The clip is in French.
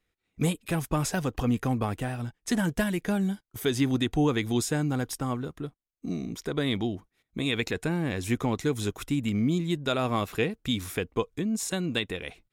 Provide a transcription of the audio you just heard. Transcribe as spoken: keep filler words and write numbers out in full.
Mais quand vous pensez à votre premier compte bancaire, tu sais, dans le temps à l'école, là, vous faisiez vos dépôts avec vos scènes dans la petite enveloppe. Là. Hum, c'était bien beau. Mais avec le temps, ce vieux compte-là vous a coûté des milliers de dollars en frais, puis vous ne faites pas une scène d'intérêt.